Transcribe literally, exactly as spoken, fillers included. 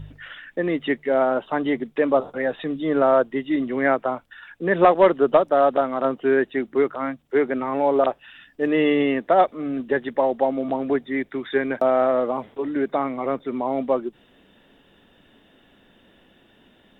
any chick Sanjay Temba Simjila, Digi Juniata, Nilawar the Data, Dangaran, Chick Burkan, Burgananola, any Jajipao Bamu Mambuji, Tusen, Ransulu Tang, Aransu Mount